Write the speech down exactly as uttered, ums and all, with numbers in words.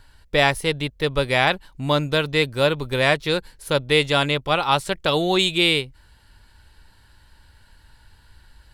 पैसे दित्ते बगैर मंदर दे गर्भगृह च सद्दे जाने पर अस टऊ होई गे।